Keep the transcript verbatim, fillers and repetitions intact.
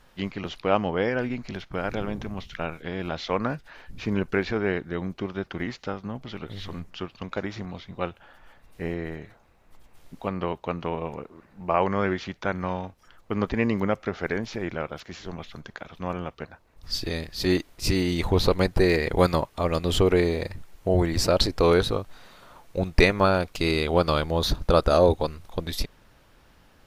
alguien que los pueda mover, alguien que les pueda realmente mostrar eh, la zona sin el precio de, de un tour de turistas, ¿no? Pues el- Ujú. son, son, son carísimos igual. eh, cuando, cuando va uno de visita no, pues no tiene ninguna preferencia y la verdad es que sí son bastante caros, no valen la pena. Sí, sí, sí, justamente, bueno, hablando sobre movilizarse y todo eso, un tema que, bueno, hemos tratado con, con distintos